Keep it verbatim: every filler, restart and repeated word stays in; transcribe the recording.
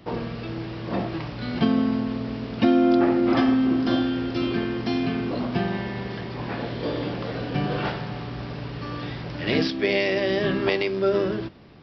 And it's been many moons